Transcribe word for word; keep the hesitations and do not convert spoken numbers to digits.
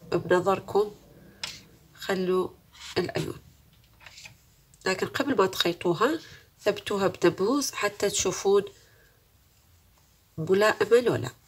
بنظركم خلوا العيون، لكن قبل ما تخيطوها ثبتوها بدبوس حتى تشوفون ملائمة لو لا.